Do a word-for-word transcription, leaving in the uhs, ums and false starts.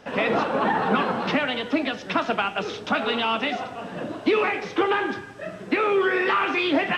Kids, not caring a tinker's cuss about the struggling artist. You excrement! You lousy hypocrite!